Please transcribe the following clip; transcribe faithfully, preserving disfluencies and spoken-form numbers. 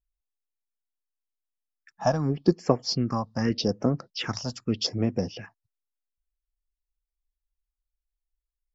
Харин увдис зовсондоо байж ядан шарлаж буй чимээ байлаа.